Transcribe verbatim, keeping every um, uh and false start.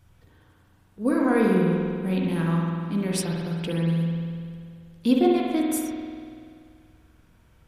Where are you right now in your self-love journey? Even if it's